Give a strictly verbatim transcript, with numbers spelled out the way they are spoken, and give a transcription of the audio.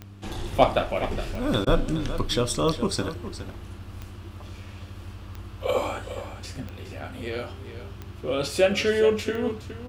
Fuck that, buddy. Yeah, that bookshelf still has books in it. Oh, yeah, just gonna lay down here for a century or two.